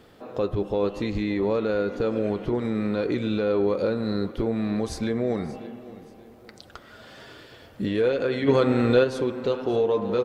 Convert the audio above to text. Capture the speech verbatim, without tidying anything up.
حق تقاته ولا تموتن إلا وأنتم مسلمون. يا أيها الناس اتقوا ربكم